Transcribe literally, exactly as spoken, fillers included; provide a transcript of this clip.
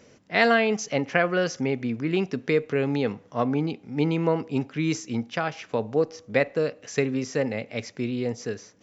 Airlines and travellers may be willing to pay premium or minimum increase in charge for both better service and experiences